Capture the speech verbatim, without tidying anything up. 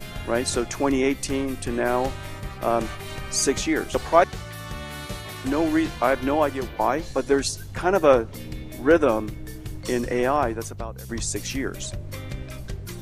right? So twenty eighteen to now, um, six years. The project, no re I have no idea why, but there's kind of a rhythm in A I that's about every six years.